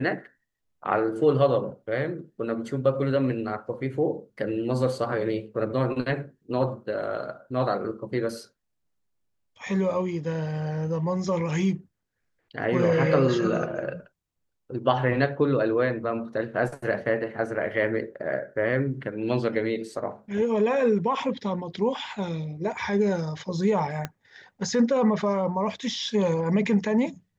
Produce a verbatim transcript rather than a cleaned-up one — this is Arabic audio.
هناك على فوق الهضبه، فاهم؟ كنا بنشوف بقى كل ده من على الكافيه فوق، كان منظر صح يعني. كنا بنقعد هناك، نقعد آه، نقعد على الكافيه بس. حلو قوي ده، ده منظر رهيب. ايوه، حتى وش البحر هناك كله الوان بقى مختلفه، ازرق فاتح، ازرق غامق، آه، فاهم؟ كان منظر جميل الصراحه. ايوه، لا البحر بتاع مطروح آه، لا حاجة فظيعة يعني. بس انت ما ف- ما رحتش آه، اماكن تانية؟